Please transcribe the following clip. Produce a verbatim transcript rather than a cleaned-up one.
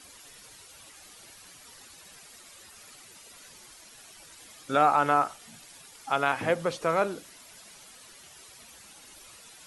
لا، انا انا احب اشتغل.